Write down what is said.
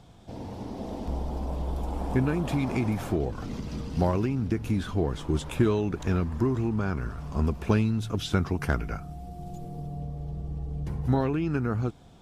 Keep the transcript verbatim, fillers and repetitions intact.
In nineteen eighty-four, Marlene Dickey's horse was killed in a brutal manner on the plains of central Canada. Marlene and her husband